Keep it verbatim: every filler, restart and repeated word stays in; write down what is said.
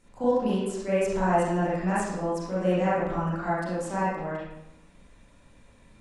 Cold meats, raised pies, and other comestibles were laid out upon the carved oak sideboard.